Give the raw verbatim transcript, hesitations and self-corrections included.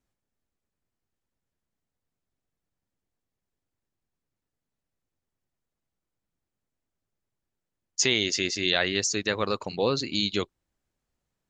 Sí, sí, sí, ahí estoy de acuerdo con vos y yo